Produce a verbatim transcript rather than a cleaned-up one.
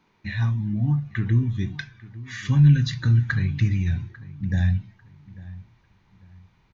have more to do with phonological criteria than